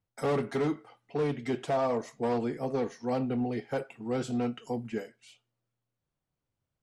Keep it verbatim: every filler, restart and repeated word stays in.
Our group played guitars while the others randomly hit resonant objects.